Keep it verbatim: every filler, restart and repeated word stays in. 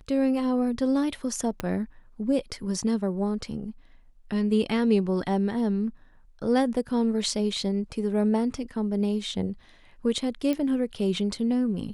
During our delightful supper, wit was never wanting, and the amiable M M led the conversation to the romantic combination which had given her occasion to know me.